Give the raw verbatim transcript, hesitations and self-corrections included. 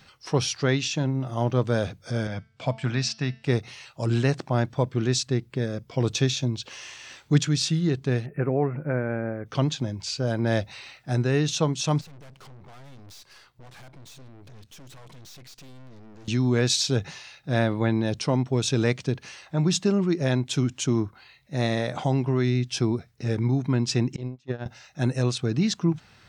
frustration, out of a, a populistic uh, or led by populistic uh, politicians, which we see at uh, at all uh, continents, and uh, and there is some something that combines what happens in two thousand sixteen in the U S uh, uh, when uh, Trump was elected, and we still re- and to to uh, Hungary, to uh, movements in India and elsewhere. These groups